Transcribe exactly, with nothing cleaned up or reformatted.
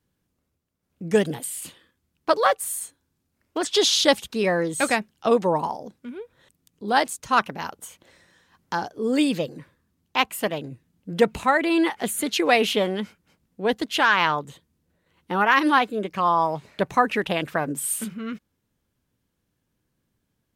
goodness. But let's let's just shift gears okay. overall. Mm-hmm. Let's talk about uh, leaving, exiting, departing a situation with a child, and what I'm liking to call departure tantrums. Mm-hmm.